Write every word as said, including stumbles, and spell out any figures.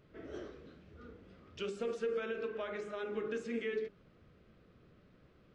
जो सबसे पहले तो पाकिस्तान को डिसएंगेज